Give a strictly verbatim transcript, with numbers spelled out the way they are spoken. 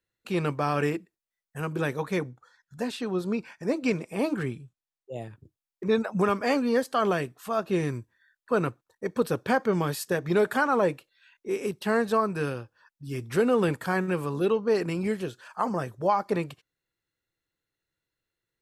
thinking about it, and I'll be like, okay, if that shit was me, and then getting angry. Yeah. And then when I'm angry, I start like fucking putting a, it puts a pep in my step. You know, it kind of like, it, it turns on the, the adrenaline kind of a little bit. And then you're just, I'm like walking and